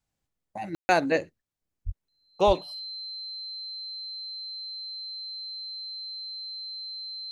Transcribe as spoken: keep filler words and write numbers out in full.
Ben, ben de Gold